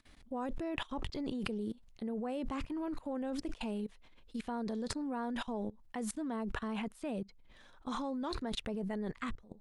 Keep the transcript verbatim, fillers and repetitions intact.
Whitebird hopped in eagerly, and away back in one corner of the cave he found a little round hole, as the magpie had said, a hole not much bigger than an apple.